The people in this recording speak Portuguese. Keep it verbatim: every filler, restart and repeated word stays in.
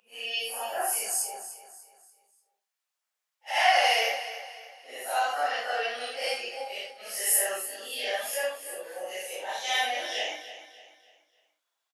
E São Francisco. É, exatamente, também não entendi porque. Não sei se era o dia, não sei o que foi, mas tinha menos gente.